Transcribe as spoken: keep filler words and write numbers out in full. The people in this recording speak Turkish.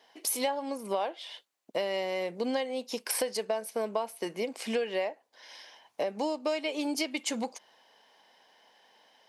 silahımız var. Ee, bunların iki kısaca ben sana bahsedeyim. Flore. Ee, bu böyle ince bir çubuk.